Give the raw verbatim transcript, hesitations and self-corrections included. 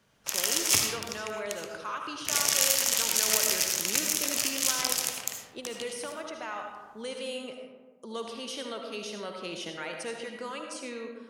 place. You don't know where the coffee shop is. You don't know what your commute's going to be like. You know, there's so much about living location, location, location, right? So if you're going to